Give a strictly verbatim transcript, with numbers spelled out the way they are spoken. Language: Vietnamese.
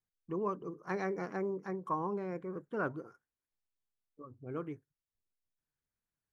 Đúng rồi, đúng. anh anh anh anh anh có nghe cái tức là rồi, nói nốt đi.